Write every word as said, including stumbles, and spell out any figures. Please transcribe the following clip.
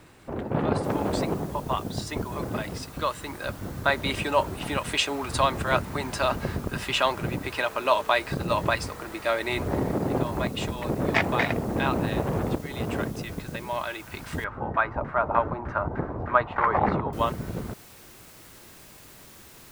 First of all, single pop-ups, single hook baits. You've got to think that maybe if you're not if you're not fishing all the time throughout the winter, the fish aren't going to be picking up a lot of bait because a lot of bait's not going to be going in. You've got to make sure that your bait out there is really attractive because they might only pick three or four baits up throughout the whole winter. So make sure it is your one.